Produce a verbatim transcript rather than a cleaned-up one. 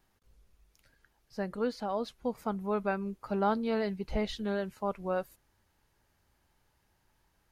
Sein größter Ausbruch fand wohl beim Colonial Invitational in Fort Worth.